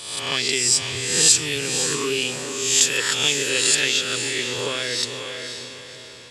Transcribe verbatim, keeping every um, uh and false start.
is minimum green, the kind of vegetation that would be required.